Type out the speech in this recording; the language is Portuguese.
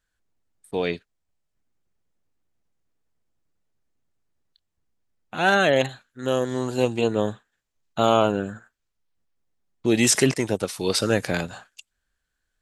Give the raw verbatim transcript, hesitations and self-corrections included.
Foi. Ah, é. Não, não sabia não. Ah, né. Por isso que ele tem tanta força, né, cara?